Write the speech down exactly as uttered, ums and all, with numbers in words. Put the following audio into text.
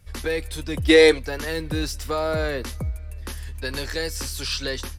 Back to the game, dein Ende ist weit. Deine Rest ist so schlecht,